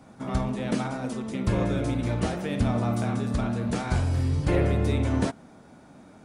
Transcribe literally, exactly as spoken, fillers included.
Around their minds, looking for the meaning of life, and all I found is finding mine. Everything around.